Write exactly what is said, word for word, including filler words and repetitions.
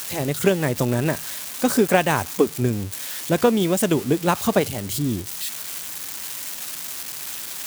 แทนในเครื่องในตรงนั้นน่ะก็คือกระดาษปึกหนึ่งแล้วก็มีวัสดุลึกลับเข้าไปแทนที่